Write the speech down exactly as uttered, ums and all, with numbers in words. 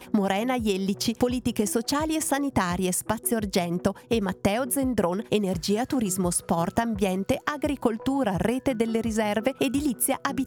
Morena Jellici, politiche sociali e sanitarie, Spazio Argento, e Matteo Zendron, energia, turismo, sport, ambiente, agricoltura, rete delle riserve, edilizia abitativa.